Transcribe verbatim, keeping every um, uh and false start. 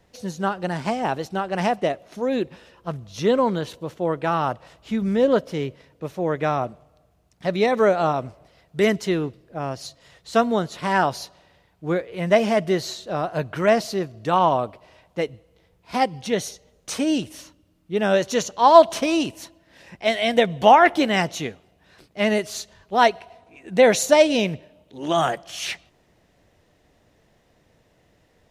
is not going to have. It's not going to have that fruit of gentleness before God, humility before God. Have you ever um, been to uh, someone's house where and they had this uh, aggressive dog that had just teeth? You know, it's just all teeth, and and they're barking at you, and it's like they're saying lunch.